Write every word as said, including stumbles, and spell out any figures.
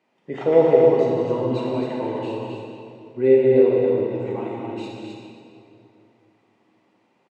Before him was an enormous white horse, rearing over them with frightened whistles.